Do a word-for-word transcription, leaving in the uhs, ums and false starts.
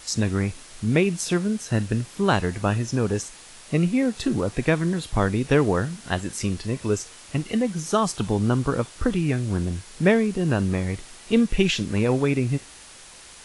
snuggery. Maidservants had been flattered by his notice, and here too at the governor's party there were, as it seemed to Nicholas, an inexhaustible number of pretty young women, married and unmarried, impatiently awaiting his